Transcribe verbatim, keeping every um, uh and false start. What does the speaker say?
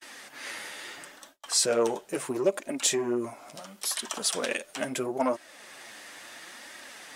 So if we look into, let's do it this way, into one of